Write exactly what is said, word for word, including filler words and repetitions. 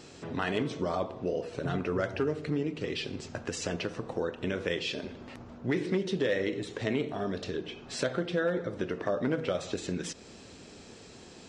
My name's Rob Wolf, and I'm Director of Communications at the Center for Court Innovation. With me today is Penny Armitage, Secretary of the Department of Justice in the